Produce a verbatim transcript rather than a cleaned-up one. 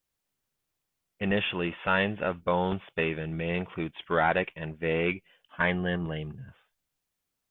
Initially, signs of bone spavin may include sporadic and vague hindlimb lameness.